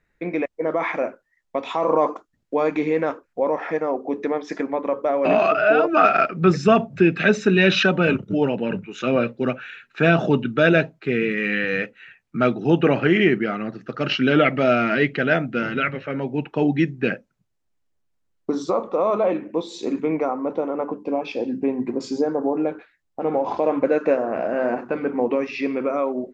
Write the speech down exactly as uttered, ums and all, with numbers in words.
البنج لان انا بحرق، بتحرك واجي هنا واروح هنا، وكنت بمسك المضرب بقى والف اه الكوره. ما- بالظبط، تحس ان هي شبه الكوره برضو، سواء الكوره فاخد بالك آه، مجهود رهيب يعني. ما تفتكرش ان هي لعبه اي كلام، ده لعبه فيها مجهود قوي جدا. بالظبط اه. لا ال- بص البنج عامة انا كنت بعشق البنج، بس زي ما بقول لك انا مؤخرا بدأت اهتم بموضوع الجيم بقى،